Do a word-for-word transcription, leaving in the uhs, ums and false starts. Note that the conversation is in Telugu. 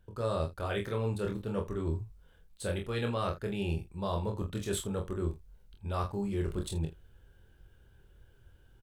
ఒక కార్యక్రమం జరుగుతున్నప్పుడు చనిపోయిన మా అక్కని మా అమ్మ గుర్తు చేసుకున్నప్పుడు నాకు ఏడుపొచ్చింది.